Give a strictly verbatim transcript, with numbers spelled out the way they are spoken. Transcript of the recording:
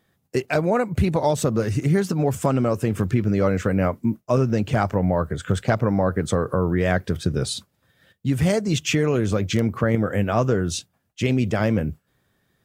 I want people also, but here's the more fundamental thing for people in the audience right now, other than capital markets, because capital markets are, are reactive to this. You've had these cheerleaders like Jim Cramer and others, Jamie Dimon,